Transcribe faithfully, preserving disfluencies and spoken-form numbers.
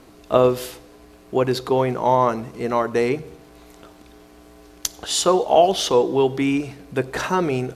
of what is going on in our day, so also will be the coming